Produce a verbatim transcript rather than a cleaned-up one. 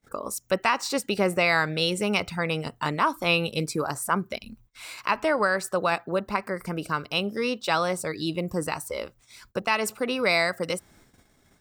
But that's just because they are amazing at turning a nothing into a something. At their worst, the woodpecker can become angry, jealous, or even possessive. But that is pretty rare for this